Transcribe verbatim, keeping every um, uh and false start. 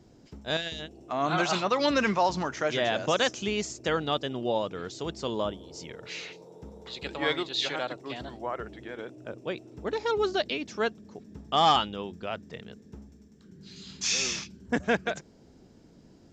Uh, um, there's uh, another one that involves more treasure yeah, chests. Yeah, but at least they're not in water, so it's a lot easier. Did you get the yeah, one you just you shoot out of cannon? Water to get it. Uh, wait, where the hell was the eight red? Co ah, no, god damn it.